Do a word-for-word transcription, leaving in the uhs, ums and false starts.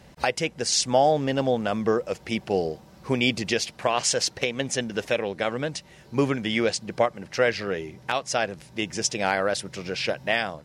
I take the small minimal number of people who need to just process payments into the federal government, move into the U S Department of Treasury outside of the existing I R S, which will just shut down.